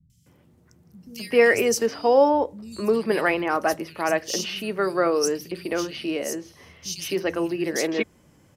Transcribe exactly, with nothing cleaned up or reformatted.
there is this whole movement right now about these products, and Shiva Rose, if you know who she is, she's like a leader in this